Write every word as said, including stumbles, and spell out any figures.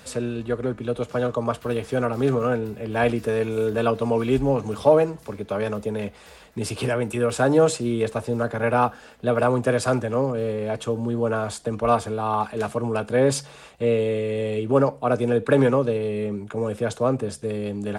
Es el, yo creo, el piloto español con más proyección ahora mismo, ¿no? en, en la élite del, del automovilismo. Es muy joven, porque todavía no tiene ni siquiera veintidós años y está haciendo una carrera, la verdad, muy interesante, ¿no? Eh, ha hecho muy buenas temporadas en la, en la Fórmula tres eh, y bueno, ahora tiene el premio, ¿no? De, como decías tú antes, de, de la